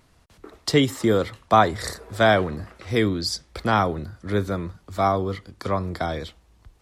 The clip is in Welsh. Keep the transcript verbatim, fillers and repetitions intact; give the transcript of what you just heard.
Teithiwr, baich, fewn, huws, pnawn, rhythm, fawr, grongaer.